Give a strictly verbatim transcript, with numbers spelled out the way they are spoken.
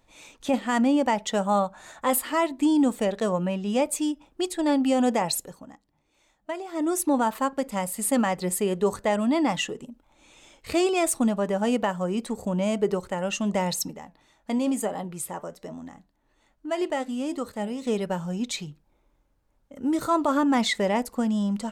که همه بچه ها از هر دین و فرقه و ملیتی میتونن بیان و درس بخونن. ولی هنوز موفق به تأسیس مدرسه دخترونه نشدیم. خیلی از خانواده های بهایی تو خونه به دختراشون درس میدن و نمیذارن بی سواد بمونن. ولی بقیه دخترای غیر بهایی چی؟ میخوام با هم مشورت کنیم تا